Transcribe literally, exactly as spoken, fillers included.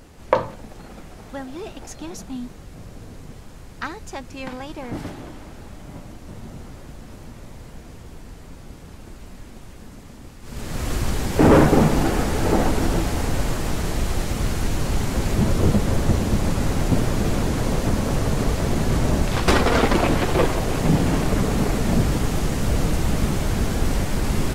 Will you excuse me? I'll talk to you later.